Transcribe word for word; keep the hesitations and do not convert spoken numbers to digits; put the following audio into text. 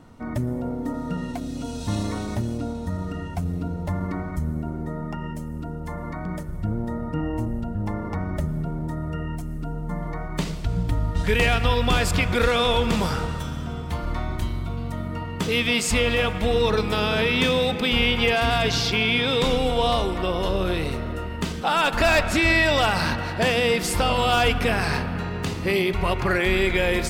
Грянул майский гром, и веселье бурною пьянящую волной окатило. Эй, вставай-ка и попрыгай в